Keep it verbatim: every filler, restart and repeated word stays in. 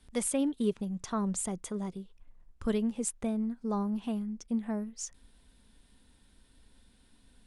The same evening Tom said to Letty, putting his thin, long hand in hers,